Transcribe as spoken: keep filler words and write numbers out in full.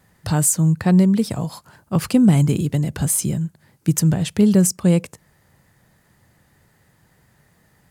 Passung kann nämlich auch auf Gemeindeebene passieren, wie zum Beispiel das Projekt